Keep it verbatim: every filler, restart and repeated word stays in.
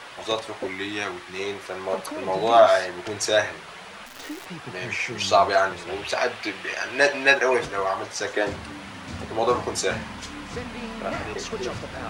مذاكره كليه واثنين، فالموضوع بيكون سهل مش مش صعب يعني. وساعات نادر قوي لو عملت سكن الموضوع بيكون سهل.